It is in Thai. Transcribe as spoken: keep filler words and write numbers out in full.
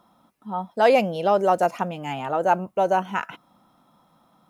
ฮะ แล้วอย่างงี้เรา เราจะทำยังไงอะ? เราจะ เราจะหา